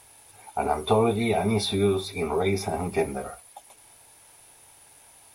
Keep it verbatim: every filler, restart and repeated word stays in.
An anthology and issues in race and gender.